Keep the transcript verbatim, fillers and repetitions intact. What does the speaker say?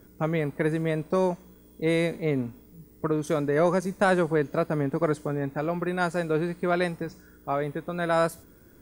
También crecimiento eh, en producción de hojas y tallo fue el tratamiento correspondiente a lombrinaza en dosis equivalentes a veinte toneladas